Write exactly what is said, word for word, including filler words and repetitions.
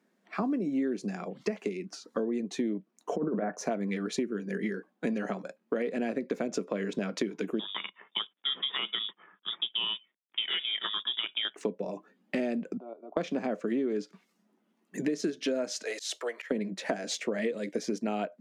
how many years now, decades, are we into quarterbacks having a receiver in their ear, in their helmet, right? And I think defensive players now too, the Greek football. And the, the question I have for you is, this is just a spring training test, right? Like, this is not